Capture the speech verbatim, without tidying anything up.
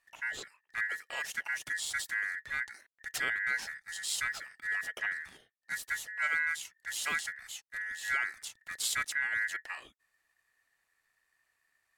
Also, remove obstacles consistently in battle. Determination is essential in overcoming them. It's this madness, decisiveness, and resilience that sets minds apart.